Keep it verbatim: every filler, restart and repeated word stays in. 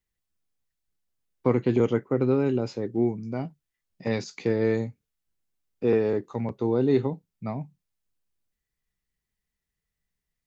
Porque yo recuerdo de la segunda, es que eh, como tuvo el hijo, ¿no?